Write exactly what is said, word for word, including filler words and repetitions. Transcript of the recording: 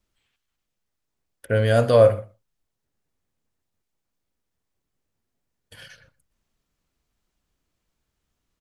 Pra mim, eu adoro.